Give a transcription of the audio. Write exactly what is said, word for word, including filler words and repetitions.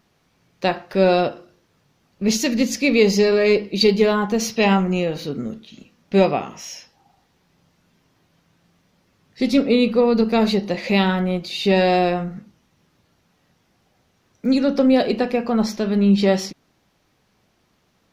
tak vy jste vždycky věřili, že děláte správné rozhodnutí pro vás. Že tím i nikoho dokážete chránit, že nikdo to měl i tak jako nastavený, že